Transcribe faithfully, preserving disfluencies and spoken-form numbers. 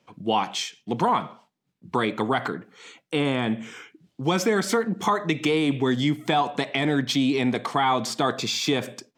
watch LeBron break a record. And was there a certain part in the game where you felt the energy in the crowd start to shift